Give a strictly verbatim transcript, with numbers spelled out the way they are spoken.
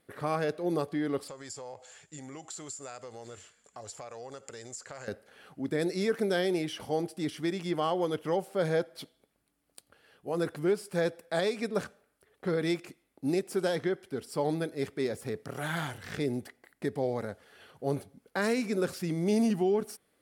Er hatte und natürlich sowieso im Luxusleben, das er als Pharaonenprinz hatte. Und dann irgendwann kommt die schwierige Wahl, die er getroffen hat, wo er gewusst hat, eigentlich gehöre ich nicht zu den Ägyptern, sondern ich bin ein Hebräerkind geboren. Und eigentlich sind meine Wurzeln